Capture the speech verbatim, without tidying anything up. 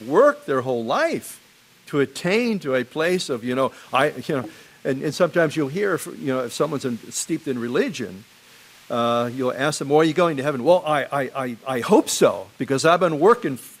work their whole life to attain to a place of, you know, I, you know, and, and sometimes you'll hear, you know, if someone's in, steeped in religion, uh, you'll ask them, well, are you going to heaven? Well, I, I, I, I hope so, because I've been working